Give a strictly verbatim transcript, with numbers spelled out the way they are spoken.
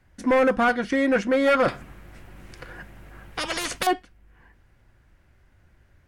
mal ein paar Geschehen schmieren. Aber Lisbeth,